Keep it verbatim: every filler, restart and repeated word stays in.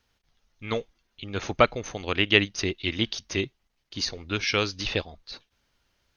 Non, il ne faut pas confondre l'égalité et l'équité, qui sont deux choses différentes.